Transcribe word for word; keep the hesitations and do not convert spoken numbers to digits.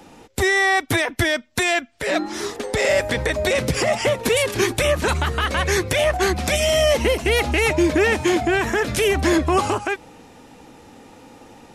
Beep, beep, beep, beep, beep. Beep, beep, beep, beep, beep, beep, beep. Beep, beep. Beep.